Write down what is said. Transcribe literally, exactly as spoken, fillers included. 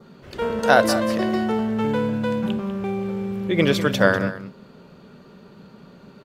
That's okay. We can just return.